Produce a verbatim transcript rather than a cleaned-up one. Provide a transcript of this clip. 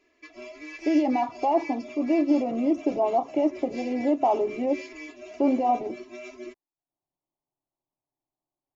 Stig et Martha sont tous deux violonistes dans l'orchestre dirigé par le dieu Thunderby.